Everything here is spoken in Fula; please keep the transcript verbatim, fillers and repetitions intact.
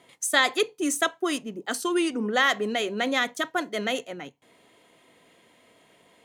sa ƴetti sappo e ɗiɗi a sowi ɗum laaɓi nayi naña capanɗe nayi e nayi